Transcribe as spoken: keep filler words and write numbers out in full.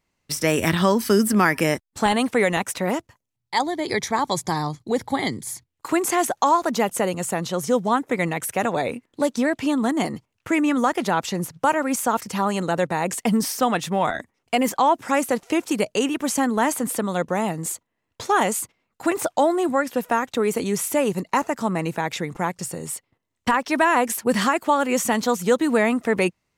Stay at Whole Foods Market. Planning for your next trip? Elevate your travel style with Quince. Quince has all the jet-setting essentials you'll want for your next getaway, like European linen, premium luggage options, buttery soft Italian leather bags, and so much more. And is all priced at fifty to eighty percent less than similar brands. Plus, Quince only works with factories that use safe and ethical manufacturing practices. Pack your bags with high-quality essentials you'll be wearing for vacation.